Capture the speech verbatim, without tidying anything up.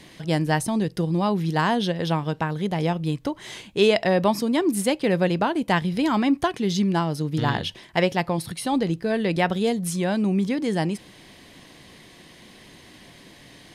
Organisation de tournois au village, j'en reparlerai d'ailleurs bientôt. Et euh, bon, Sonia me disait que le volleyball est arrivé en même temps que le gymnase au village, mmh. avec la construction de l'école Gabrielle Dionne au milieu des années